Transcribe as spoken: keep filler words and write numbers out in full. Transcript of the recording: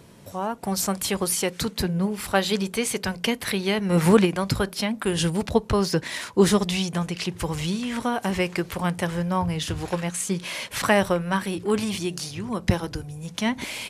Consentir aussi à toutes nos fragilités, c'est un quatrième volet d'entretien que je vous propose aujourd'hui dans Des Clés pour Vivre, avec pour intervenant, et je vous remercie, frère Marie-Olivier Guillou, père dominicain,